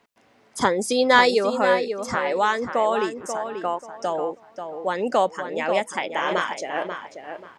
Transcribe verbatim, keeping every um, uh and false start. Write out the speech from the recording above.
陳師奶要去柴灣歌連臣角道搵個朋友一齊打麻雀